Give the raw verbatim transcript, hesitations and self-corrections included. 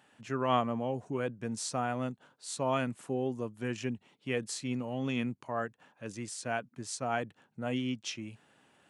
Geronimo, who had been silent, saw in full the vision he had seen only in part as he sat beside Naichi.